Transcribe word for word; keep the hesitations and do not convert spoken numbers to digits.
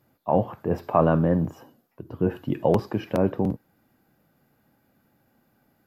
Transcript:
Auch des Parlaments betrifft die Ausgestaltung